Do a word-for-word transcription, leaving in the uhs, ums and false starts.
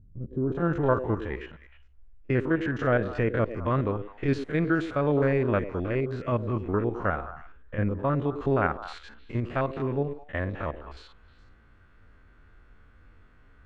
To return to our quotation. If Richard tried to take up the bundle, his fingers fell away like the legs of the brittle crab, and the bundle collapsed, incalculable and helpless.